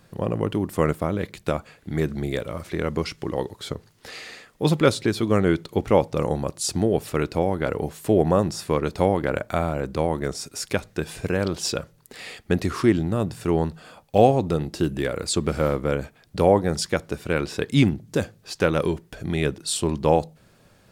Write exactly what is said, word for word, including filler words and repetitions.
Och han har varit ordförande för Alecta med mera, flera börsbolag också. Och så plötsligt så går han ut och pratar om att småföretagare och fåmansföretagare är dagens skattefrälse. Men till skillnad från adeln tidigare så behöver dagens skattefrälse inte ställa upp med soldat.